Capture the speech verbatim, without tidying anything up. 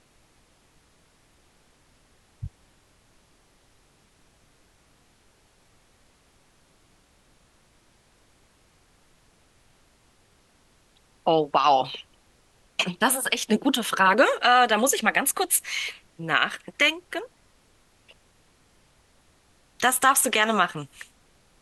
Oh, wow. Das ist echt eine gute Frage. Äh, da muss ich mal ganz kurz nachdenken. Das darfst du gerne machen.